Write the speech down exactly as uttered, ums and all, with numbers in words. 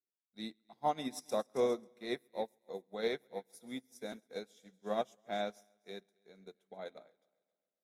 The honeysuckle gave off a wave of sweet scent as she brushed past it in the twilight.